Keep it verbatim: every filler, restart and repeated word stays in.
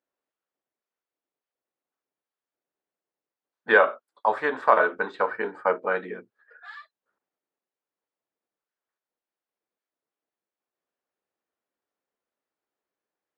Ja, auf jeden Fall, bin ich auf jeden Fall bei dir.